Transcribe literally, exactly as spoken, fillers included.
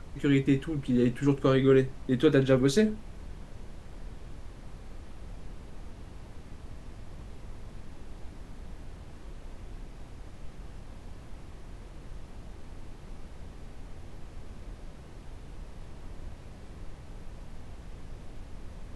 sécurité et tout, puis il y avait toujours de quoi rigoler. Et toi, t'as déjà bossé?